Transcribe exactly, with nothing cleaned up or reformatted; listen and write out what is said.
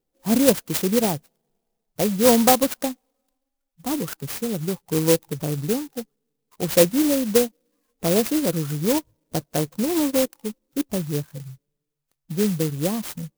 орешки собирать. Пойдем, бабушка. Бабушка села в легкую лодку-долбленку, усадила Иде, положила ружье, подтолкнула лодку и поехали. День был ясный,